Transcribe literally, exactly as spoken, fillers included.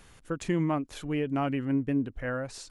For two months we had not even been to Paris.